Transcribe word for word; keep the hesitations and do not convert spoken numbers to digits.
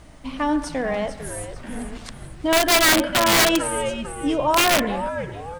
Counter it. Know that in Christ you are new.